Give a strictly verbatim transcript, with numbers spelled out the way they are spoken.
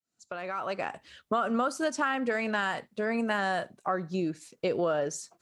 but I got like a, well, and most of the time during that, during that, our youth, it was